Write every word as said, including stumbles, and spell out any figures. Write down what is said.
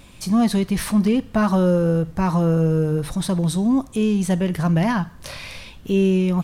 Sinon, elles ont été fondées par, euh, par euh, François Bonzon et Isabelle Grimbert. Et en